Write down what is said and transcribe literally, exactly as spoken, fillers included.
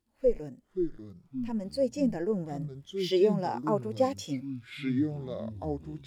惠伦，他们最近的论文使用了澳洲家禽，使用了澳洲